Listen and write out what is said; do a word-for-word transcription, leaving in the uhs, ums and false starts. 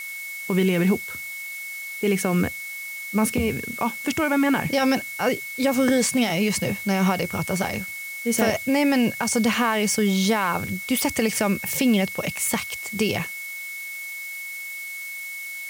Och vi lever ihop. Det är liksom... Man ska, ja, förstår du vad jag menar? Ja, men jag får rysningar just nu när jag hör dig prata så här. Det är så här. För, nej, men alltså det här är så jävla... Du sätter liksom fingret på exakt det.